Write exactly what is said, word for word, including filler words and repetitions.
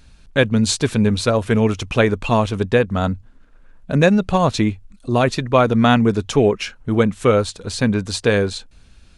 Edmund stiffened himself in order to play the part of a dead man, and then the party, lighted by the man with the torch, who went first, ascended the stairs.